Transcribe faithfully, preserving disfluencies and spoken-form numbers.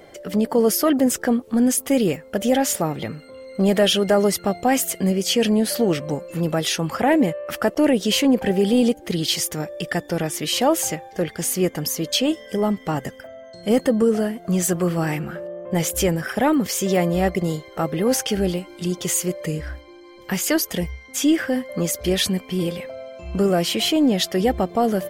в Николо-Сольбинском монастыре под Ярославлем. Мне даже удалось попасть на вечернюю службу в небольшом храме, в который еще не провели электричество и который освещался только светом свечей и лампадок. Это было незабываемо. На стенах храма в сиянии огней поблескивали лики святых, а сестры тихо, неспешно пели. Было ощущение, что я попала в